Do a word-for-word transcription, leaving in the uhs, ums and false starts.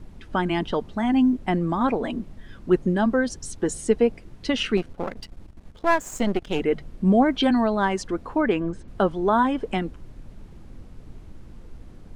financial planning and modeling with numbers specific to Shreveport, plus syndicated more generalized recordings of live and